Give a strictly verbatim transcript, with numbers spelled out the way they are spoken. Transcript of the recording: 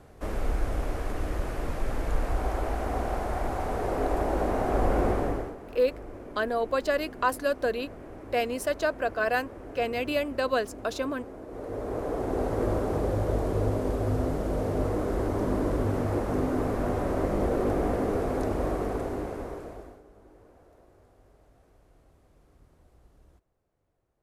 एक अनौपचारीक आसलो तरी टेनिसाच्या प्रकारांत कॅनॅडियन डबल्स अशें म्हण